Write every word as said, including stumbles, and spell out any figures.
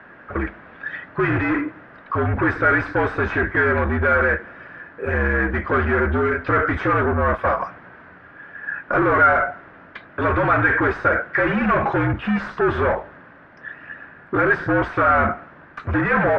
Quindi con questa risposta cercheremo di dare eh, di cogliere due, tre piccioni con una fava. Allora la domanda è questa: Caino con chi sposò? La risposta, vediamo